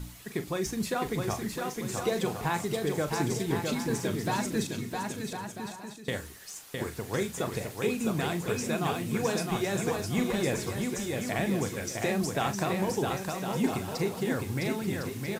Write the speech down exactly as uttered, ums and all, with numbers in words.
Marketplace and shopping carts. Schedule package pickups and see your cheapest and fastest carriers. With rates up to eighty-nine percent off U S P S and U P S. And with a Stamps dot com mobile app, you can take care of mailing.